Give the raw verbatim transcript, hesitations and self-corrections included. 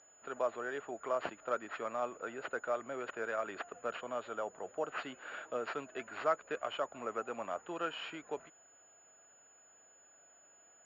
Bazul, relieful clasic, tradițional, este că al meu este realist. Personajele au proporții, sunt exacte așa cum le vedem în natură și copiii